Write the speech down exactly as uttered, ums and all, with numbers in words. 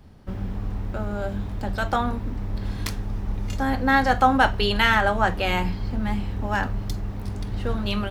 เออแต่ก็ต้องน่าจะต้องแบบปีหน้าแล้วว่ะแกใช่ไหมเพราะว่าช่วงนี้มัน